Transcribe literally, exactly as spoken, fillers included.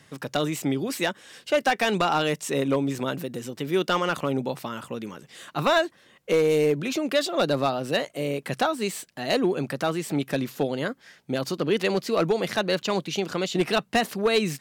קתרזיס מרוסיה, שהייתה כאן בארץ לא מזמן, ודזרט הביאו אותם, אנחנו היינו בהופעה, אנחנו לא יודעים מה זה. אבל, בלי שום קשר לדבר הזה, קתרזיס, האלו הם קתרזיס מקליפורניה, מארצות הברית, והם הוציאו אלבום אחד ב-אלף תשע מאות תשעים וחמש, שנקרא Pathways